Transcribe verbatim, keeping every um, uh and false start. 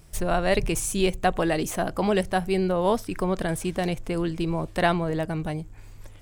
Se va a ver que sí está polarizada. ¿Cómo lo estás viendo vos y cómo transita en este último tramo de la campaña?